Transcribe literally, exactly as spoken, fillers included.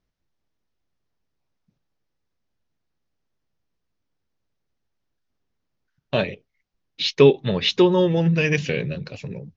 はい。人、もう人の問題ですよね。なんかその、